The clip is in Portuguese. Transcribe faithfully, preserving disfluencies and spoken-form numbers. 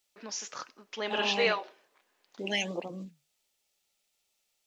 Não sei se te lembras Ai, dele. Lembro-me.